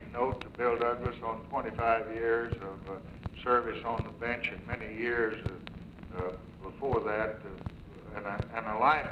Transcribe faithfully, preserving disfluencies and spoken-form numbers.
Note to Bill Douglas on twenty-five years of uh, service on the bench and many years uh, uh, before that, uh, and, a, and a life